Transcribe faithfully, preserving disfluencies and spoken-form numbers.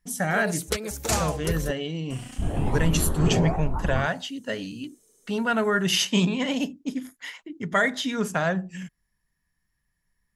Sabe, talvez aí um grande estúdio me contrate, e daí pimba na gorduchinha e, e partiu, sabe?